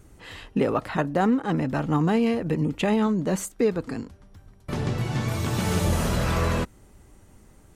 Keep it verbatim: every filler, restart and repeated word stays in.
لیوک هر دم امی برنامه به نوچهان دست بی بکن.